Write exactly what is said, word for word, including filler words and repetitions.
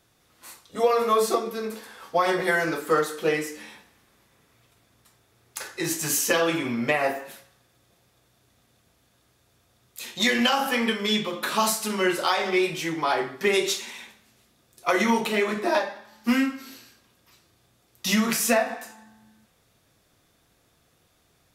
You want to know something? Why I'm here in the first place? Is to sell you meth. You're nothing to me but customers. I made you my bitch. Are you okay with that? Hmm? Do you accept?